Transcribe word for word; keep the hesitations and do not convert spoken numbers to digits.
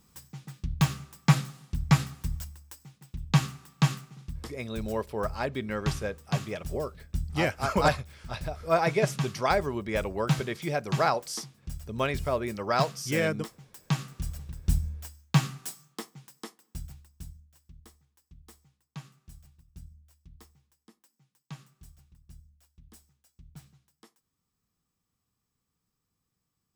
Angling more for, I'd be nervous that I'd be out of work. Yeah. I, I, I, I guess the driver would be out of work, but if you had the routes, the money's probably in the routes. Yeah. And... The...